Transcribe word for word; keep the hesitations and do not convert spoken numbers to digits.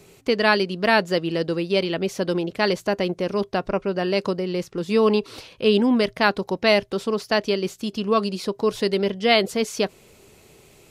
Cattedrale di Brazzaville, dove ieri la messa domenicale è stata interrotta proprio dall'eco delle esplosioni, e in un mercato coperto sono stati allestiti luoghi di soccorso ed emergenza e si